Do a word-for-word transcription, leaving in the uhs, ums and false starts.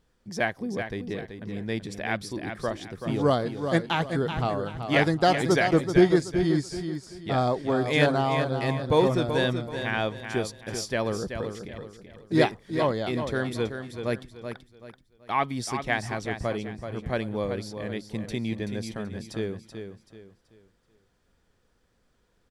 Exactly, exactly what they did. What they did. I mean, they just I mean, absolutely they just crushed the field. Right, right. And accurate and power. power. Yeah, I think that's yeah, the, exactly. the biggest piece yeah. uh, where and, Jen Allen and, and, and both of them have just a stellar approach game. Yeah. Oh yeah. In terms of like like like obviously Kat has her putting her putting woes, and it continued in this tournament too.